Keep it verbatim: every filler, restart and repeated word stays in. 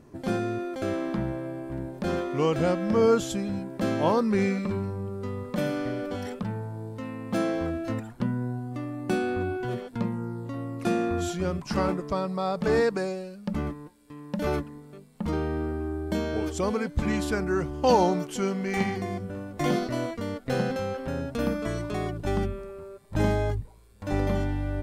Lord, have mercy on me. See, I'm trying to find my baby. Will somebody please send her home to me?